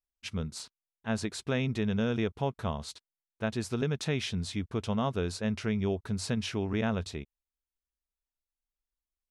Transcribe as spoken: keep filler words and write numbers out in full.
As explained in an earlier podcast, that is the limitations you put on others entering your consensual reality.